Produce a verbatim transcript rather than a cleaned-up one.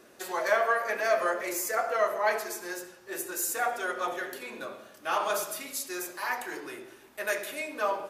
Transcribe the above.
Forever and ever, a scepter of righteousness is the scepter of your kingdom. Now I must teach this accurately. In a kingdom,